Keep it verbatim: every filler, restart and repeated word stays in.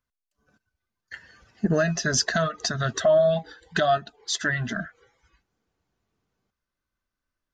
He lent his coat to the tall, gaunt stranger.